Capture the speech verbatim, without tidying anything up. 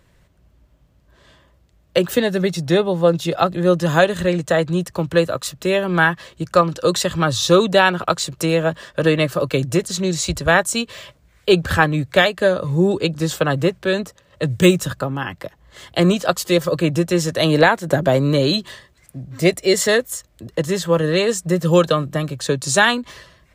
Ik vind het een beetje dubbel, want je wilt de huidige realiteit niet compleet accepteren. Maar je kan het ook zeg maar zodanig accepteren, waardoor je denkt van oké, okay, dit is nu de situatie. Ik ga nu kijken hoe ik dus vanuit dit punt het beter kan maken. En niet accepteren van oké, okay, dit is het en je laat het daarbij. Nee, dit is het. Het is wat het is. Dit hoort dan denk ik zo te zijn.